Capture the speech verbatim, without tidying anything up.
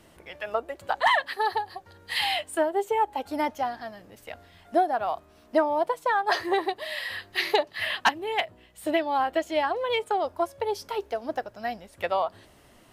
言って乗ってきたそう、私は滝菜ちゃん派なんですよ。どうだろう。でも私はあのあね、でも私あんまりそうコスプレしたいって思ったことないんですけど、